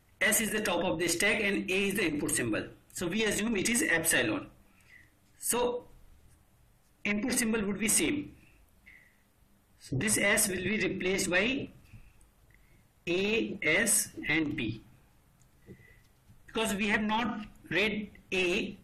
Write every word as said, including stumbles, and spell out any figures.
S is the top of the stack and A is the input symbol. So we assume it is epsilon. So input symbol would be same. So this S will be replaced by A, S and B. Because we have not read A,